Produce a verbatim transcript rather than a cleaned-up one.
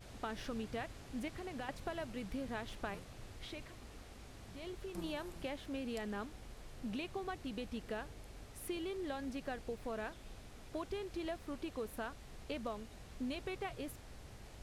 পাঁচশো মিটার যেখানে গাছপালা বৃদ্ধি হ্রাস পায় সেখানে delphinium cashmerianum, Glechoma tibetica, সিলিন লঞ্জিকারপোফোরা, পোটেন্টিলা fruticosa এবং নেপেটা এস